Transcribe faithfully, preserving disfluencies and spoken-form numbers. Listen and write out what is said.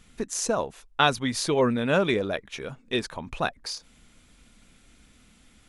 itself, as we saw in an earlier lecture, is complex.